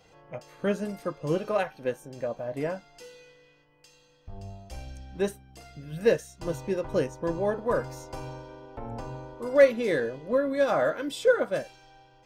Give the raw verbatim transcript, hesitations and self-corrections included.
A prison for political activists in Galbadia? This, this must be the place where Ward works. Right here, where we are, I'm sure of it!